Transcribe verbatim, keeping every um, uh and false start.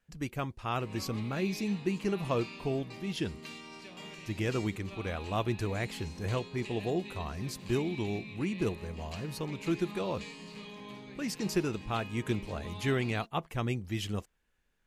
to become part of this amazing beacon of hope called Vision. Together we can put our love into action to help people of all kinds build or rebuild their lives on the truth of God. Please consider the part you can play during our upcoming Vision of